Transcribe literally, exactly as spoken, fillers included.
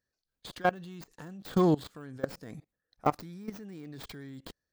strategies and tools for investing. After years in the industry,